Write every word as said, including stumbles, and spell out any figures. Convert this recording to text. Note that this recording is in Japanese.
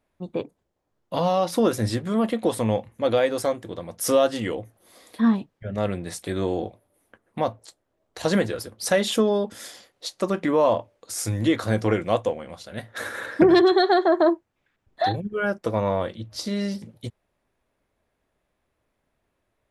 見て。ああ、そうですね。自分は結構その、まあガイドさんってことは、まあツアー事業はい。にはなるんですけど、まあ、初めてですよ。最初知った時は、すんげえ金取れるなと思いましたね。どんぐらいだったかな？ いち、